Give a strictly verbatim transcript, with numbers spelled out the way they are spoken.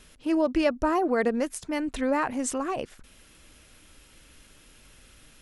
He will be a byword amidst men throughout his life.